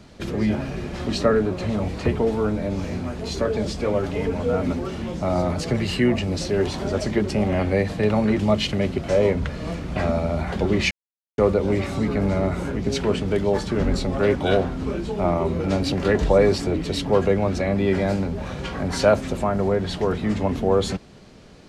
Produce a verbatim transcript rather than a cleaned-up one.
We we started to you know take over and, and, and start to instill our game on them. And, uh, it's going to be huge in this series because that's a good team, man. They they don't need much to make you pay, and uh, but we showed that we we can uh, we can score some big goals too. I mean, some great goal, um, and then some great plays to, to score big ones. Andy again, and, and Seth to find a way to score a huge one for us.